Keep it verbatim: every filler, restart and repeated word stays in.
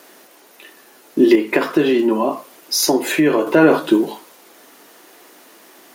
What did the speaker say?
Les Carthaginois s'enfuirent à leur tour.